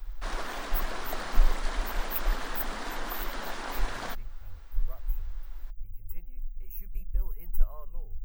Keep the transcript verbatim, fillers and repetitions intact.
He continued, "It should be built into our law.